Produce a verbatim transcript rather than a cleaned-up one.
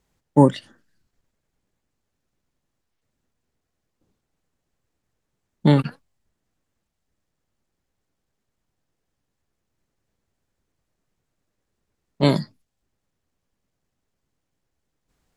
قولي. مم. مم.